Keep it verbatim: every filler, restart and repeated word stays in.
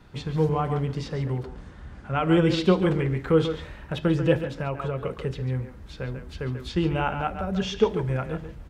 His mum are going to be disabled, and that really stuck with me because I suppose the difference now because I've got kids of my own. So, so seeing that, that, that just stuck with me. That did.